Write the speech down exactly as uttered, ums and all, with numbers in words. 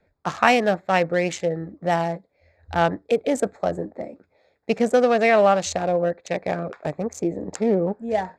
a high enough vibration that, um, it is a pleasant thing, because otherwise I got a lot of shadow work to check out, I think season two. Yeah.